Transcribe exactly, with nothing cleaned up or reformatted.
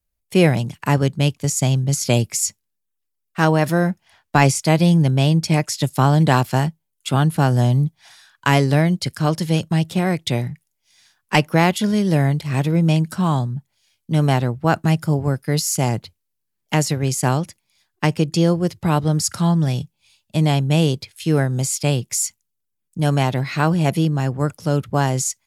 fearing I would make the same mistakes. However, by studying the main text of Falun Dafa, Chuan Fa Lun, I learned to cultivate my character. I gradually learned how to remain calm, no matter what my coworkers said. As a result, I could deal with problems calmly, and I made fewer mistakes. No matter how heavy my workload was,